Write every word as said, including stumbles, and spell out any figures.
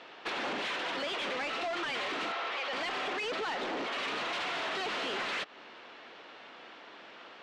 Late and right four minus. And the left three plus. fifty.